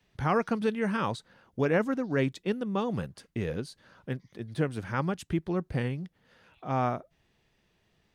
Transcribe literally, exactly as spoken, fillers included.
power comes into your house, whatever the rate in the moment is, in, in terms of how much people are paying, uh,